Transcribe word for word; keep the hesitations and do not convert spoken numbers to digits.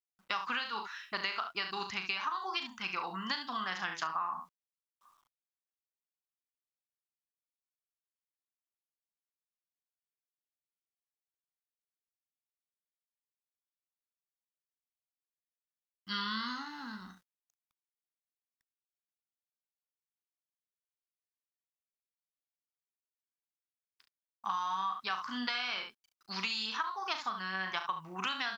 야, 그래도, 야, 내가, 야, 너 되게 한국인 되게 없는 동네 살잖아. 음, 아, 야, 근데 우리 한국에서는 약간 모르면